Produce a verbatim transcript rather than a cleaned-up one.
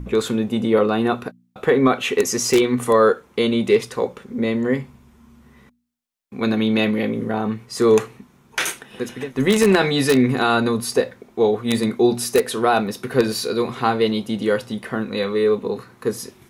modules from the D D R lineup. Pretty much it's the same for any desktop memory. When I mean memory, I mean RAM. So let's begin. The reason I'm using uh, an old stick, well, using old sticks of RAM is because I don't have any D D R three currently available. Because